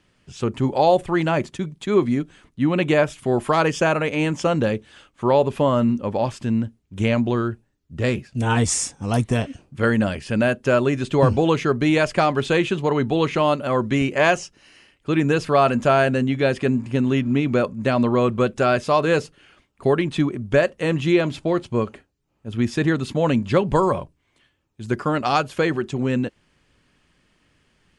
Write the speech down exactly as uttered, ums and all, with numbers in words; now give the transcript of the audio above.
So to all three nights, two two of you, you and a guest for Friday, Saturday, and Sunday for all the fun of Austin Gambler Days. Nice. I like that. Very nice. And that uh, leads us to our bullish or B S conversations. What are we bullish on or B S? Including this, Rod and Ty, and then you guys can, can lead me down the road. But uh, I saw this. According to BetMGM Sportsbook, as we sit here this morning, Joe Burrow is the current odds favorite to win